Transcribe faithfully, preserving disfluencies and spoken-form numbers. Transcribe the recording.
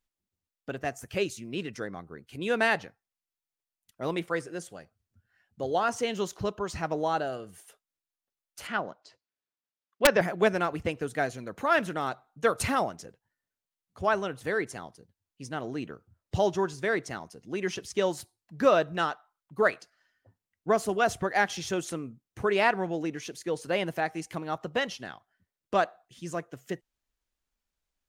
But if that's the case, you need a Draymond Green. Can you imagine? Or let me phrase it this way. The Los Angeles Clippers have a lot of talent. Whether, whether or not we think those guys are in their primes or not, they're talented. Kawhi Leonard's very talented. He's not a leader. Paul George is very talented. Leadership skills, good, not great. Russell Westbrook actually shows some pretty admirable leadership skills today in the fact that he's coming off the bench now. But he's like the fifth